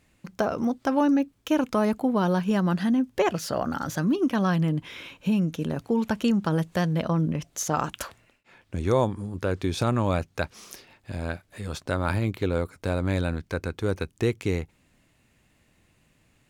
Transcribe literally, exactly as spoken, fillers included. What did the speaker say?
Mutta, mutta voimme kertoa ja kuvailla hieman hänen persoonaansa. Minkälainen henkilö Kultakimpalle tänne on nyt saatu? No joo, mun täytyy sanoa, että äh, jos tämä henkilö, joka täällä meillä nyt tätä työtä tekee,